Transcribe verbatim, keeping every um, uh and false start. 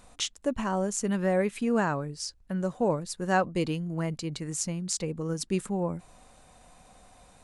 reached the palace in a very few hours, and the horse, without bidding, went into the same stable as before.